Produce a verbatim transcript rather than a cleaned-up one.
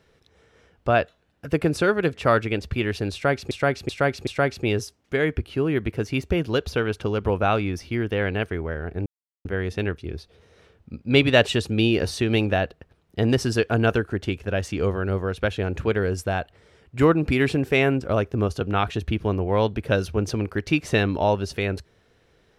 But the conservative charge against Peterson strikes me, strikes me, strikes me, strikes me as very peculiar because he's paid lip service to liberal values here, there, and everywhere in various interviews. Maybe that's just me assuming that, and this is a, another critique that I see over and over, especially on Twitter, is that Jordan Peterson fans are like the most obnoxious people in the world because when someone critiques him, all of his fans